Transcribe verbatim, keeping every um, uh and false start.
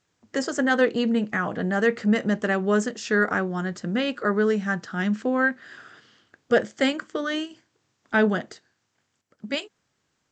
This was another evening out, another commitment that I wasn't sure I wanted to make or really had time for, but thankfully, I went. Being